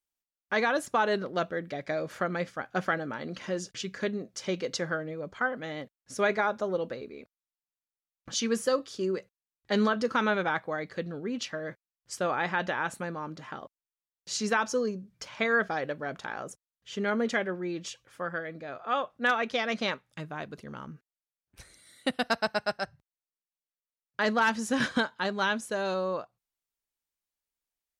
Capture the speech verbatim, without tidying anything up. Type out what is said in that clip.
I got a spotted leopard gecko from my fr- a friend of mine because she couldn't take it to her new apartment. So I got the little baby. She was so cute and loved to climb on my back where I couldn't reach her. So I had to ask my mom to help. She's absolutely terrified of reptiles. She normally tried to reach for her and go, oh, no, I can't, I can't. I vibe with your mom. I laugh so, I laugh so